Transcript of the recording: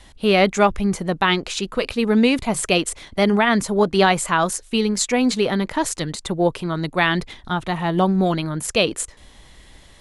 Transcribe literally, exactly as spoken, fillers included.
Here, dropping to the bank, she quickly removed her skates, then ran toward the ice house, feeling strangely unaccustomed to walking on the ground after her long morning on skates.